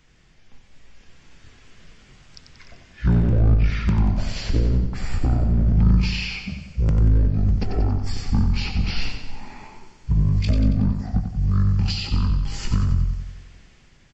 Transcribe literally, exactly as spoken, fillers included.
Faces, even though they could mean the same thing.